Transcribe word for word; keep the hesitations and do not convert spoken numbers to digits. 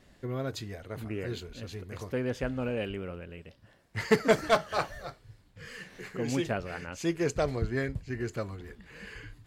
Que me van a chillar, Rafa. Bien, eso es, así, estoy, mejor. Estoy deseando leer el libro de Leire. Con sí, muchas ganas. Sí que estamos bien, sí que estamos bien.